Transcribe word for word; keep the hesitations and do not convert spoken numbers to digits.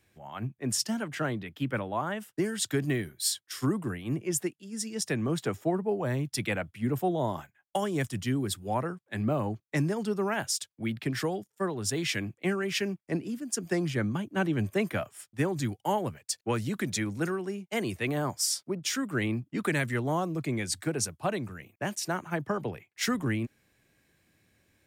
on, instead of trying to keep it alive, there's good news. TruGreen is the easiest and most affordable way to get a beautiful lawn. All you have to do is water and mow, and they'll do the rest. Weed control, fertilization, aeration, and even some things you might not even think of. They'll do all of it, while you can do literally anything else. With TruGreen, you can have your lawn looking as good as a putting green. That's not hyperbole. TruGreen